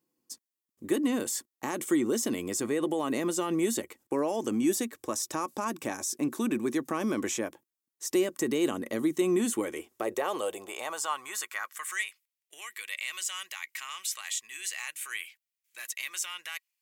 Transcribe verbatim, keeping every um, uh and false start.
Good news. Ad-free listening is available on Amazon Music for all the music plus top podcasts included with your Prime membership. Stay up to date on everything newsworthy by downloading the Amazon Music app for free or go to amazon.com slash news ad free. That's amazon dot com